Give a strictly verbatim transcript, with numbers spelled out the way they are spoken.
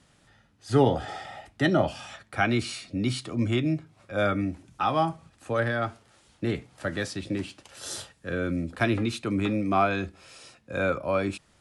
So, dennoch kann ich nicht umhin, ähm, aber vorher, nee, vergesse ich nicht, ähm, kann ich nicht umhin, mal äh, euch